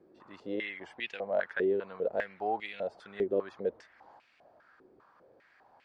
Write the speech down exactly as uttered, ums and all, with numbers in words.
die ich je gespielt habe in meiner Karriere, mit einem Bogey und das Turnier, glaube ich, mit